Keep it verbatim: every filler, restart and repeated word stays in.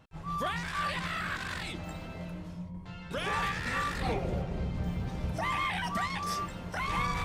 Freddy! Freddy! Freddy, bitch! Freddy!